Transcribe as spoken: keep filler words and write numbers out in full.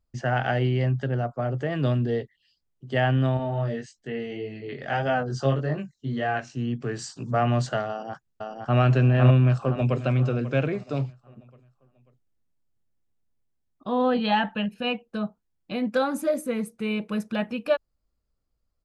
quizá ahí entre la parte en donde ya no este, haga desorden y ya así pues vamos a, a mantener un mejor comportamiento del perrito. Oh, ya, perfecto. Entonces, este, pues platica.